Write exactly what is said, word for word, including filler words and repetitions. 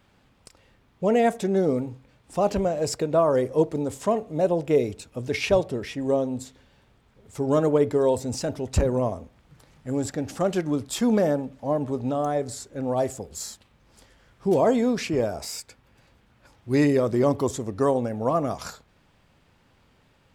One afternoon, Fatima Eskandari opened the front metal gate of the shelter she runs for runaway girls in central Tehran and was confronted with two men armed with knives and rifles. "Who are you?" she asked. "We are the uncles of a girl named Ranach."